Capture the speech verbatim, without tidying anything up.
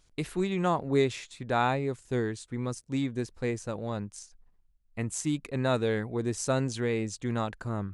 If we do not wish to die of thirst, we must leave this place at once, and seek another where the sun's rays do not come.